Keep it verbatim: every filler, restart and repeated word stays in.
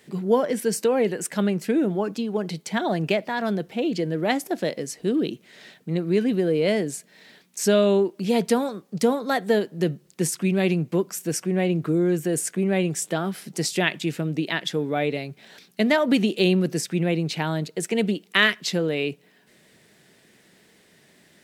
What is the story that's coming through and what do you want to tell? And get that on the page. And the rest of it is hooey. I mean, it really, really is. So yeah, don't don't let the, the, the screenwriting books, the screenwriting gurus, the screenwriting stuff distract you from the actual writing. And that will be the aim with the screenwriting challenge. It's going to be actually